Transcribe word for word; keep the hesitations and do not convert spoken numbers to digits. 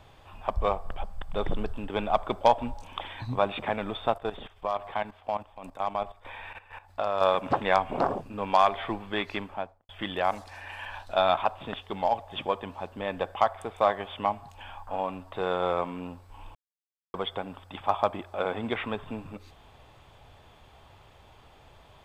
habe hab das mittendrin abgebrochen, mhm. weil ich keine Lust hatte. Ich war kein Freund von damals. Ähm, ja, normal Schulweg eben halt viel lernen. Äh, hat es nicht gemocht. Ich wollte eben halt mehr in der Praxis, sage ich mal. Und ähm, habe ich dann die Fachabi äh, hingeschmissen.